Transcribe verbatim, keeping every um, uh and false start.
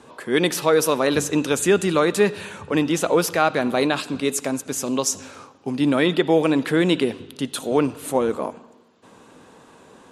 Königshäuser, weil das interessiert die Leute. Und in dieser Ausgabe an Weihnachten geht es ganz besonders um die neugeborenen Könige, die Thronfolger.